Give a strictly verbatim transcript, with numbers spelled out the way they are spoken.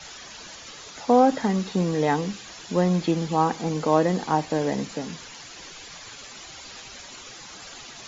พ่อท่าน King Liang, Wen Jinhua and Gordon Arthur Ransom.